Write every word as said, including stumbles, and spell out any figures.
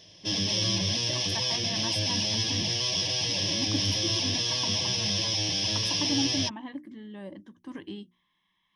أقصى حاجة مثلًا ممكن تفتكري أقصى حاجة ممكن يعملها لِك ال الدكتور إيه؟